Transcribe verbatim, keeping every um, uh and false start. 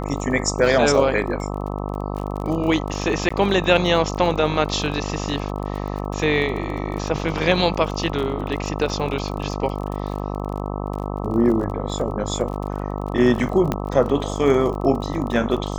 qui est une expérience, à vrai dire. Oui, c'est, c'est comme les derniers instants d'un match décisif. C'est, ça fait vraiment partie de l'excitation de, du sport. Oui, oui, bien sûr, bien sûr. Et du coup, tu as d'autres euh, hobbies ou bien d'autres